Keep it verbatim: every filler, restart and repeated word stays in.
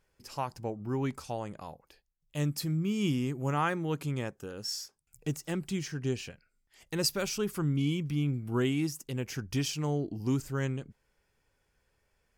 He talked about really calling out. And to me, when I'm looking at this, it's empty tradition. And especially for me being raised in a traditional Lutheran